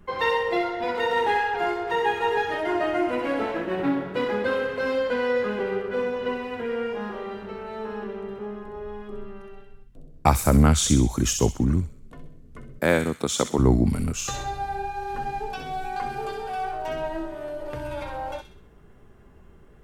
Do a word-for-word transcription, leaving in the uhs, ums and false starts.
Αθανάσιου Χριστόπουλου, Έρωτας απολογούμενος.